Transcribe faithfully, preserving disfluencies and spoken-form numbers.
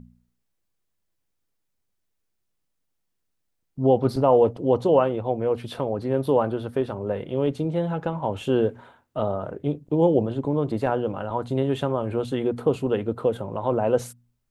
我不知道，我我做完以后没有去称，我今天做完就是非常累，因为今天它刚好是，呃，因因为我们是公众节假日嘛，然后今天就相当于说是一个特殊的一个课程，然后来了